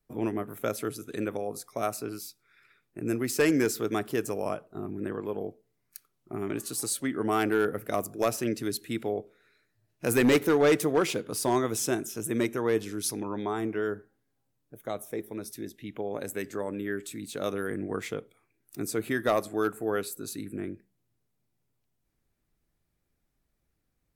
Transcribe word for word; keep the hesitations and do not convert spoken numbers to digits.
one of my professors at the end of all of his classes. And then we sang this with my kids a lot um, when they were little. Um, and it's just a sweet reminder of God's blessing to his people as they make their way to worship, a song of ascents, as they make their way to Jerusalem, a reminder of God's faithfulness to his people as they draw near to each other in worship. And so hear God's word for us this evening.